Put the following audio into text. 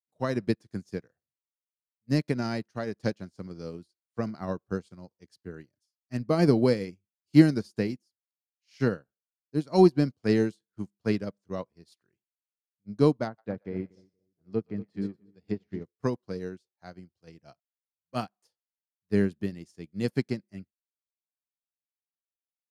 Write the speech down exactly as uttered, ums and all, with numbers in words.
quite a bit to consider. Nick and I try to touch on some of those from our personal experience. And by the way, here in the States, sure, there's always been players who've played up throughout history. You can go back decades and look into the history of pro players having played up. But there's been a significant and